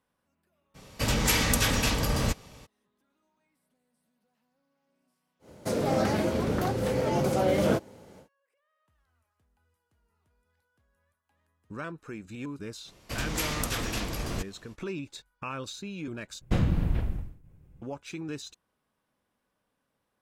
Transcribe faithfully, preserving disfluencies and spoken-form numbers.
RAM preview this, and our animation is complete. I'll see you next watching this.